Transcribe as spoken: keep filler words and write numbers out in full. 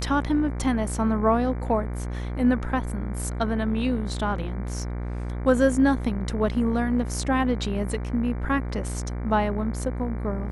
taught him of tennis on the royal courts in the presence of an amused audience, was as nothing to what he learned of strategy as it can be practiced by a whimsical girl.